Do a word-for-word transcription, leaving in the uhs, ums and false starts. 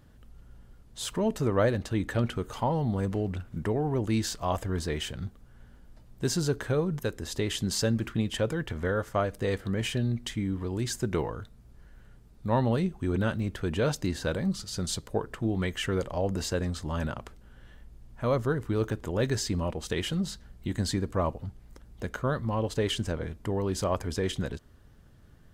Scroll to the right until you come to a column labeled Door Release Authorization. This is a code that the stations send between each other to verify if they have permission to release the door. Normally, we would not need to adjust these settings since Support Tool makes sure that all of the settings line up. However, if we look at the legacy model stations, you can see the problem. The current model stations have a door release authorization that is